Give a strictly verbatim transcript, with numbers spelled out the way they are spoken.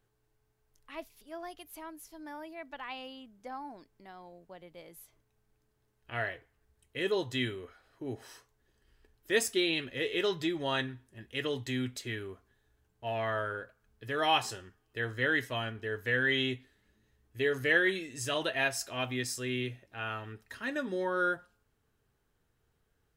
I feel like it sounds familiar, but I don't know what it is. Alright. It'll do. Oof. This game, it, it'll do one, and it'll do two are... They're awesome. They're very fun. They're very... They're very Zelda-esque, obviously. Um, kind of more...